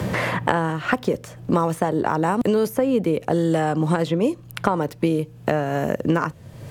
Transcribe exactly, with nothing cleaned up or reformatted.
حكيت مع وسائل الإعلام إنه السيدة المهاجمة قامت بنعت